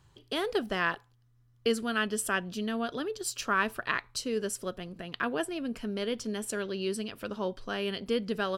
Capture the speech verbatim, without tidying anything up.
the end of that is when I decided, you know what, let me just try for act two, this flipping thing. I wasn't even committed to necessarily using it for the whole play, and it did develop